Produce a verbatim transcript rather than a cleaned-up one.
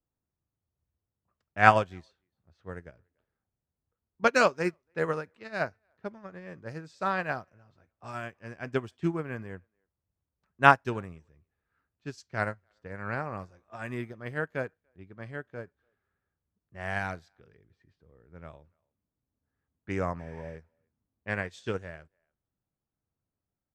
Allergies. I swear to God. But no, they, they were like, yeah, come on in. They had a sign out. And I was like, all right. And, and there was two women in there not doing anything. Just kind of standing around. And I was like, oh, I need to get my hair cut. I need to get my hair cut. Nah, I'll just go to the A B C store. Then I'll be on my way. And I should have.